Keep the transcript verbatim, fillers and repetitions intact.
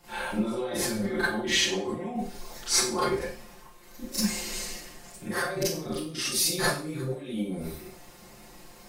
називається збірка вищого вогню. Слухайте. Нехай тебе тут усіх моїх болінь.